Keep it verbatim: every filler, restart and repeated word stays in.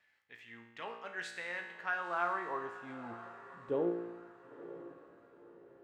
If you don't understand Kyle Lowry, or if you don't